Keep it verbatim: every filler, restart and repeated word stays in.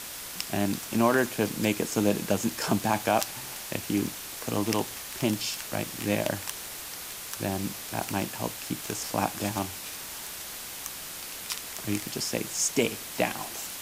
And in order to make it so that it doesn't come back up, if you put a little pinch right there, then that might help keep this flap down. Or you could just say, stay down.